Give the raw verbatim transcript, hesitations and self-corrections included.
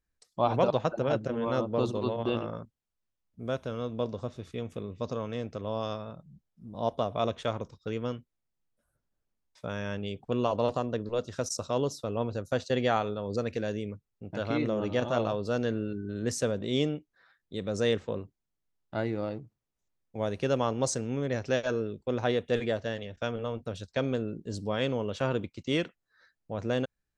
واحدة وبرضه واحدة حتى بقى لحد التمرينات ما برضه اللي تظبط الدنيا. هو بقى التمرينات برضه خفف فيهم في الفترة الأولانية. أنت اللي هو قاطع بقالك شهر تقريبا، فيعني كل العضلات عندك دلوقتي خاسة خالص، فاللي هو ما تنفعش ترجع على أوزانك القديمة. أنت فاهم؟ اكيد، لو ما رجعت على اه. الأوزان اللي لسه بادئين يبقى زي الفل. ايوه، ايوه. وبعد كده مع الماسل ميموري هتلاقي ال- كل حاجة بترجع تاني. فاهم؟ اللي هو أنت مش هتكمل أسبوعين ولا شهر بالكتير وهتلاقي